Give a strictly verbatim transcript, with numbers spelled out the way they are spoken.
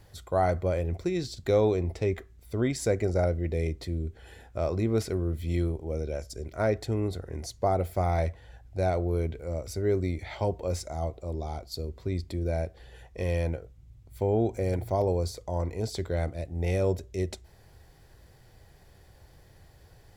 subscribe button, and please go and take three seconds out of your day to uh, leave us a review, whether that's in iTunes or in Spotify. That would uh, severely help us out a lot. So please do that, and follow and follow us on Instagram at Nailed It